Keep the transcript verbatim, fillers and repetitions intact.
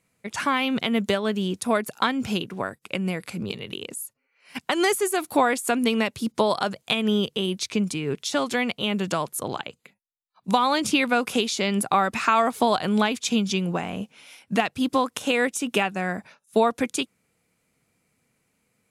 time and ability towards unpaid work in their communities. And this is, of course, something that people of any age can do, children and adults alike. Volunteer vocations are a powerful and life-changing way that people care together for particular